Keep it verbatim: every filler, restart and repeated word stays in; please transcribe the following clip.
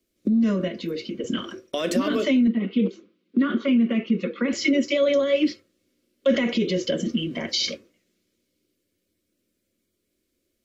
No, that Jewish kid does not. On top I'm not of saying that that kid's not saying that that kid's oppressed in his daily life, but that kid just doesn't need that shit.